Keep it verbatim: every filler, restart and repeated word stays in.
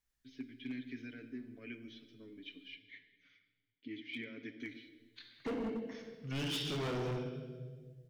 Nedense bütün herkes herhalde Malibu'yu satın almaya çalışıyor. Geçmişi iade ettik. Büyük ihtimalle.